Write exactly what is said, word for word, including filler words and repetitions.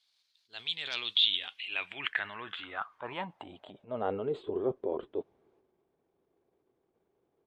La mineralogia e la vulcanologia per gli antichi non hanno nessun rapporto.